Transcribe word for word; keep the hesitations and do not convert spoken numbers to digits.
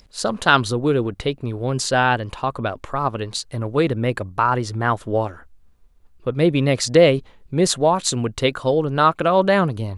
Sometimes the widow would take me one side and talk about Providence in a way to make a body's mouth water. But maybe next day, Miss Watson would take hold and knock it all down again.